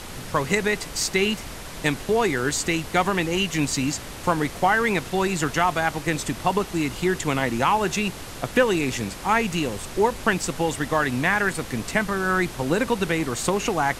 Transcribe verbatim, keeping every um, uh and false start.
prohibit state employers, state government agencies, from requiring employees or job applicants to publicly adhere to an ideology, affiliations, ideals, or principles regarding matters of contemporary political debate or social activism